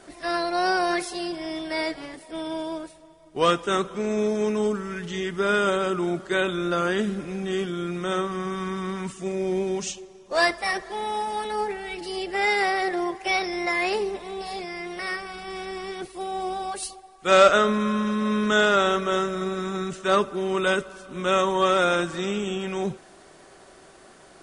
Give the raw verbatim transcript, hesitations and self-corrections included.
فراش المبثوث وتكون الجبال كالعهن المنفوش وتكون الجبال كالعهن المنفوش فأما من ثقلت موازينه